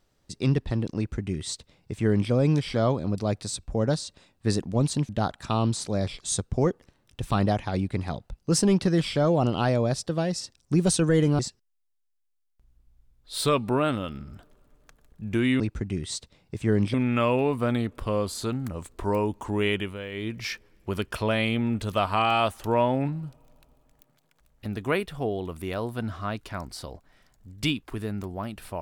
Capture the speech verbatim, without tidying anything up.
is independently produced. If you're enjoying the show and would like to support us, visit onceand.com slash support to find out how you can help. Listening to this show on an iOS device? Leave us a rating on... Sir Brennan, do you produced. If you're enjoying... you know of any person of procreative age with a claim to the High Throne? In the great hall of the Elven High Council, deep within the White Forest,